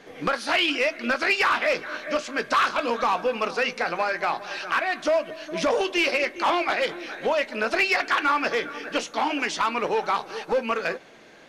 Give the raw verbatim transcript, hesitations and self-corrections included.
मरज़ई एक नजरिया है जो उसमें दाखिल होगा वो मरज़ई कहलवाएगा। अरे जो यहूदी है एक कौम है वो एक नजरिया का नाम है जो उस कौम में शामिल होगा वो मर